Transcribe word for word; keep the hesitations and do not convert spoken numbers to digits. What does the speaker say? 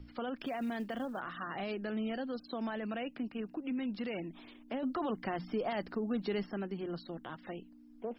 falalkii ammaan darrada ahaa ee dhalinyarada Soomaali Mareykanka ay ku dhiman jireen ee gobolkaasi aadka uga jiray sanadihii la soo dhaafay.